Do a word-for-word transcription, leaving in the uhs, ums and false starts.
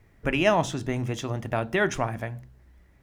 but he also was being vigilant about their driving.